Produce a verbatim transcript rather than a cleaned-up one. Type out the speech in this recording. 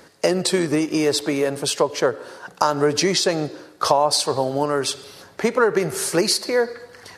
into the E S B infrastructure and reducing costs for homeowners. People are being fleeced here.